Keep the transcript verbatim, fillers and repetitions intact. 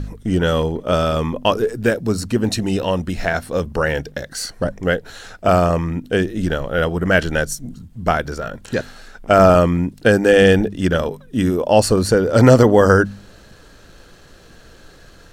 you know, um, that was given to me on behalf of brand X. Right. Right. Um, you know, and I would imagine that's by design. Yeah. Um, and then, you know, you also said another word.